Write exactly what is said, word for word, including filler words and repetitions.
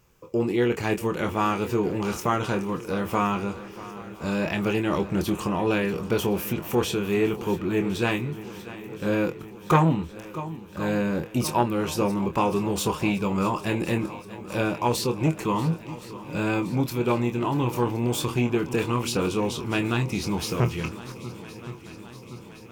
oneerlijkheid wordt ervaren, veel onrechtvaardigheid wordt ervaren. Uh, en waarin er ook natuurlijk gewoon allerlei best wel forse reële problemen zijn. Uh, kan uh, iets anders dan een bepaalde nostalgie dan wel. En, en uh, als dat niet kan, uh, moeten we dan niet een andere vorm van nostalgie er tegenover stellen, zoals mijn nineties nostalgie.